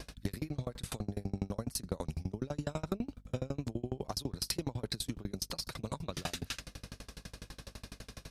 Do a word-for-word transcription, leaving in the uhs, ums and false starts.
Wir reden heute von den neunziger und Nullerjahren, äh, wo, achso, das Thema heute ist übrigens, das kann man auch mal sagen,